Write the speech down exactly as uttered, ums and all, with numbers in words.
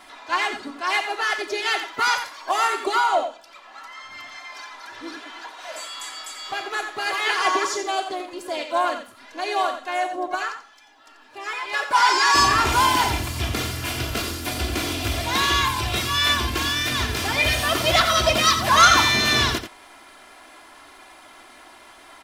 Kaya, kaya pa ba ni Jingan? Pass or go? Pag mag-pass na, additional thirty seconds. Ngayon, kaya mo ba? Kaya pa! Yan! Dali na! Pinakamabigat! Go!